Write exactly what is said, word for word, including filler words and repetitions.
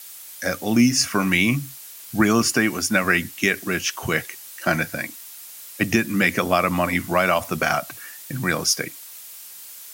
at least for me, real estate was never a get-rich-quick kind of thing. I didn't make a lot of money right off the bat in real estate.